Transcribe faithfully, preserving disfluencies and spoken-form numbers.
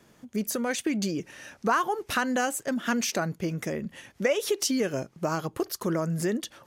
Wie zum Beispiel die. Warum Pandas im Handstand pinkeln, welche Tiere wahre Putzkolonnen sind